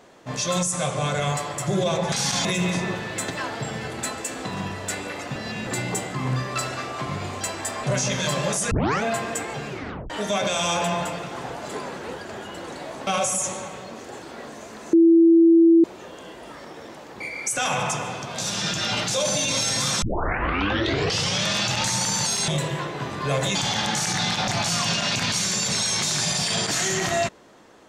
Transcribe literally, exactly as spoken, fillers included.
Śląska para, Bułak i Ryk. Prosimy o muzykę. Uwaga! Czas. Start! Doping! Lawin.